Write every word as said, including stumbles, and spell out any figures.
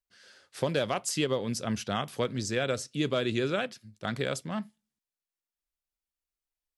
von der Watz hier bei uns am Start. Freut mich sehr, dass ihr beide hier seid. Danke erstmal.